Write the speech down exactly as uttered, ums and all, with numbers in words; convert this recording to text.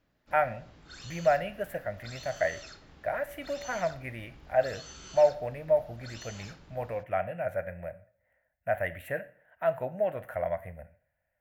आं बिमानि गोसोखांथिनि थाखाय गासिबो फाहामगिरि आरो मावख'नि मावख'गिरिफोरनि मदद लानो नाजादोंमोन, नाथाय बिसोर आंखौ मदद खालामाखैमोन।